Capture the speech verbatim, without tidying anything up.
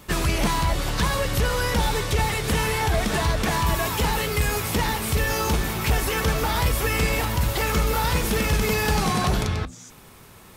we had. I would do it all again until you hurt that bad. I got a new tattoo, cause it reminds me, it reminds me of you.